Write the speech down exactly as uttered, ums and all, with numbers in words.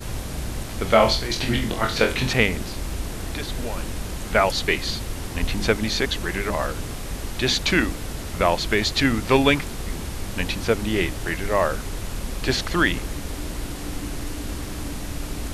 The Valspace D V D box set contains Disc one, Valspace, nineteen seventy-six, rated R. Disc two, Valspace two, The Length, nineteen seventy-eight, rated R. Disc three,